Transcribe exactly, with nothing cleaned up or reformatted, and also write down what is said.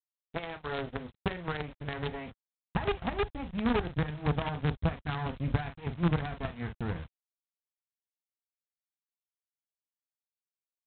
cameras and spin rates and everything. How do, how do you think you would have been with all this technology back if you would have had that in your career?